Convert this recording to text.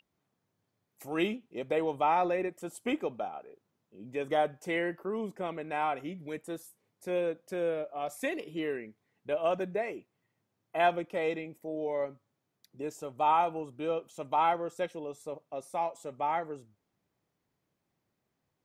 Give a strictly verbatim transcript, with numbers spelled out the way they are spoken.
free if they were violated to speak about it. You just got Terry Crews coming out. He went to to to a Senate hearing the other day, advocating for this survivors bill, survivor sexual assault survivors